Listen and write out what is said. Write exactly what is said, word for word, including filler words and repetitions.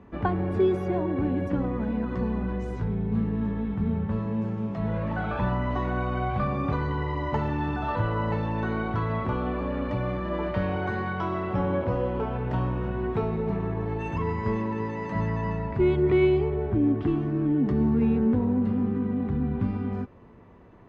不知相會在何時。眷戀見回夢，